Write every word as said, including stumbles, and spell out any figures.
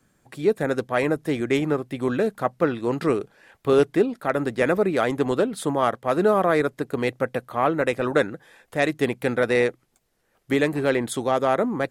தனது பயணத்தை இடைநிறுத்தியுள்ள கப்பல் ஒன்று பேர்த்தில் கடந்த ஜனவரி ஐந்து முதல் சுமார் பதினாறாயிரத்துக்கு மேற்பட்ட கால்நடைகளுடன் தரித்து நிற்கின்றது. விலங்குகளின் சுகாதாரம்